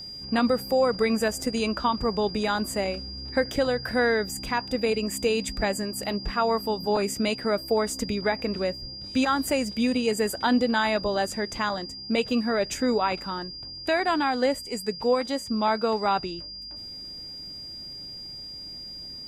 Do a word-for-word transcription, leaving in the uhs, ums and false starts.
Number four brings us to the incomparable Beyoncé. Her killer curves, captivating stage presence, and powerful voice make her a force to be reckoned with. Beyoncé's beauty is as undeniable as her talent, making her a true icon. Third on our list is the gorgeous Margot Robbie.